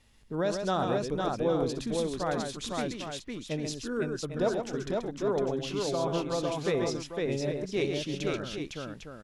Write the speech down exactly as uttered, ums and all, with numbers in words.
The rest nodded, but the boy was too surprised for speech, and the spirit of deviltry took the girl when she saw her brother's face, and at the gate she turned.